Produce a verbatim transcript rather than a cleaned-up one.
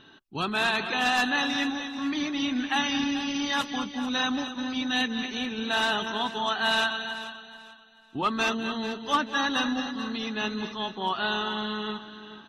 وما كان لمؤمن أن يقتل مؤمنا إلا خطأ ومن قتل مؤمنا خطأ